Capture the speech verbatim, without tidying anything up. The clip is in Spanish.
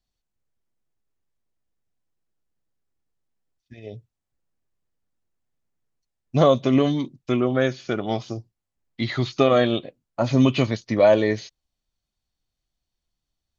Sí. No, Tulum, Tulum es hermoso. Y justo el, hacen muchos festivales.